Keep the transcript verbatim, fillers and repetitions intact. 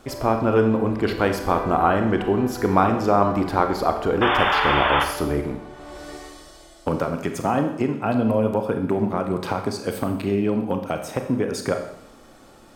Gesprächspartnerinnen und Gesprächspartner ein, mit uns gemeinsam die tagesaktuelle Textstelle auszulegen. Und damit geht's rein in eine neue Woche im Domradio Tagesevangelium und als hätten wir es ge...